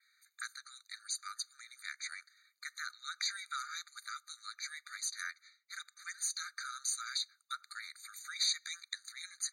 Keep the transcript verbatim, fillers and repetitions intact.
Ethical and responsible manufacturing. Get that luxury vibe without the luxury price tag. Hit up quince dot com slash upgrade for free shipping and three hundred